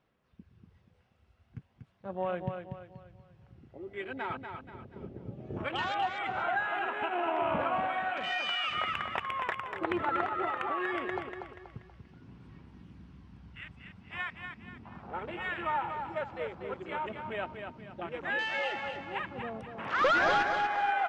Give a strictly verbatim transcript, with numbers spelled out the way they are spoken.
Jawohl. Okay, Rinder. Rinder! Nach links rüber, rüberstehen. Und sie haben nicht mehr.